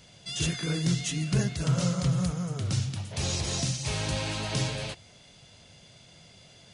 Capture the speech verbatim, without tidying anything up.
Czekając weta.